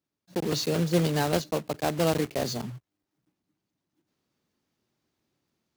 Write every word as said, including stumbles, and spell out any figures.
Poblacions dominades pel pecat de la riquesa.